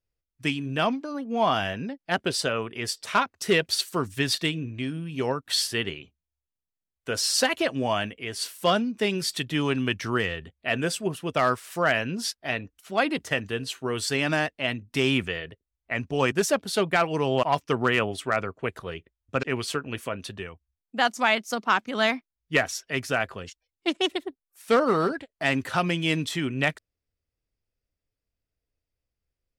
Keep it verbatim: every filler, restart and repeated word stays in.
The number one episode is Top Tips for Visiting New York City. The second one is Fun Things to Do in Madrid, and this was with our friends and flight attendants, Rosanna and David. And boy, this episode got a little off the rails rather quickly, but it was certainly fun to do. That's why it's so popular. Yes, exactly. Third, and coming into next